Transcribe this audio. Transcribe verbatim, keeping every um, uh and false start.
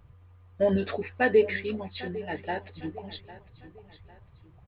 On ne trouve pas d'écrit mentionnant la date du concile.